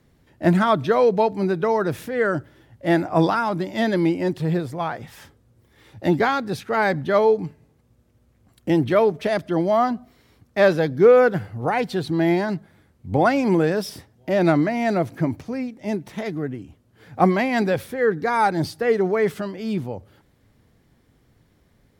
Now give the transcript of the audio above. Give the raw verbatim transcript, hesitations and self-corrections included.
and how Job opened the door to fear and allowed the enemy into his life. And God described Job in Job chapter one as a good, righteous man, blameless, and a man of complete integrity, a man that feared God and stayed away from evil.